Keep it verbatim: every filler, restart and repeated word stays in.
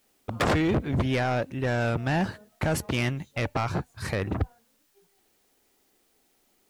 Bru via la mer Caspienne et par Khel.